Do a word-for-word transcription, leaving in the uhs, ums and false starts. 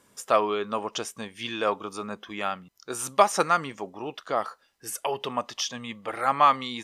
Stały nowoczesne wille ogrodzone tujami, z basenami w ogródkach, z automatycznymi bramami